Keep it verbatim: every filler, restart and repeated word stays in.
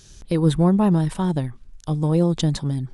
It was worn by my father, a loyal gentleman.